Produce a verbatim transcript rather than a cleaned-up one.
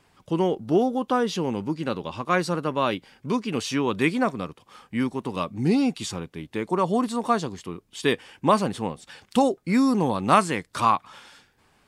この防護対象の武器などが破壊された場合、武器の使用はできなくなるということが明記されていて、これは法律の解釈としてまさにそうなんです。というのはなぜか、